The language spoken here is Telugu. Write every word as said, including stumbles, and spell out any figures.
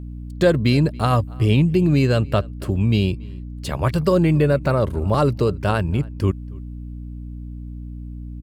మిస్టర్ బీన్ ఆ పెయింటింగ్ మీదంతా తుమ్మి, చెమటతో నిండిన తన రుమాలుతో దాన్ని తుడిచాడు.